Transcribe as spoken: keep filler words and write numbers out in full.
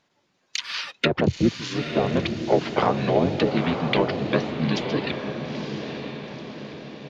Er platzierte sich damit auf Rang neun der ewigen deutschen Bestenliste im